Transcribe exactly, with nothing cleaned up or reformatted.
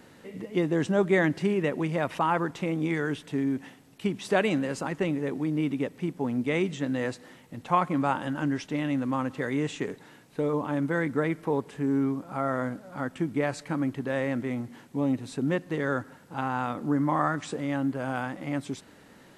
there's no guarantee that we have five or ten years to keep studying this. I think that we need to get people engaged in this and talking about and understanding the monetary issue. So I am very grateful to our, our two guests coming today and being willing to submit their uh, remarks and uh, answers.